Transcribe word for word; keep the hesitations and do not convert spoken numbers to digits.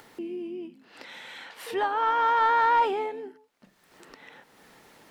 Flying